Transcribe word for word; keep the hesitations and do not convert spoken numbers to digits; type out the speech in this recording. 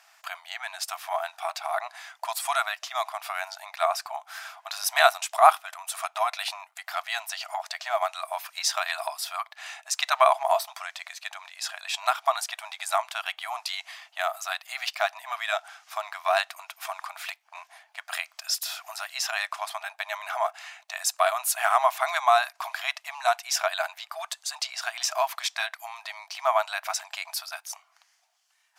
Premierminister vor ein paar Tagen, kurz vor der Weltklimakonferenz in Glasgow. Und es ist mehr als ein Sprachbild, um zu verdeutlichen, wie gravierend sich auch der Klimawandel auf Israel auswirkt. Es geht aber auch um Außenpolitik, es geht um die israelischen Nachbarn, es geht um die gesamte Region, die ja seit Ewigkeiten immer wieder von Gewalt und von Konflikten geprägt ist. Unser Israel-Korrespondent Benjamin Hammer, der ist bei uns. Herr Hammer, fangen wir mal konkret im Land Israel an. Wie gut sind die Israelis aufgestellt, um dem Klimawandel etwas entgegenzusetzen?